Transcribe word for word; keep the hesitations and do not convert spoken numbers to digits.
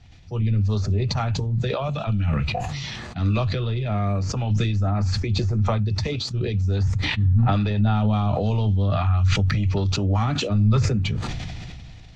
Full University titled The Other American. And luckily, uh, some of these uh, speeches, in fact, the tapes do exist, mm-hmm. and they now are all over uh, for people to watch and listen to.